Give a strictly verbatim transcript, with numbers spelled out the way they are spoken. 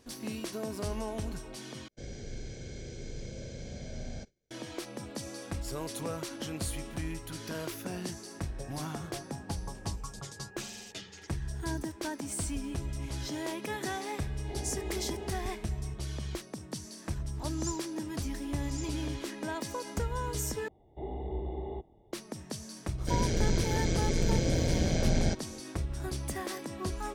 Vis dans un monde sans toi, je ne suis plus tout à fait moi. À deux pas d'ici, j'ai égaré ce que j'étais. Oh non, ne me dis rien ni la photo sur. On peut bien m'appeler un tel ou un